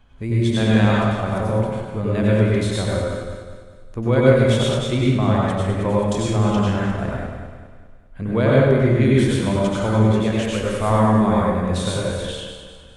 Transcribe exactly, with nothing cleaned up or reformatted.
These, no doubt, I thought, will never be discovered. The working of such deep minds would involve too large an outlay. And where would we use as long as coal was yet spread far and wide in this earth?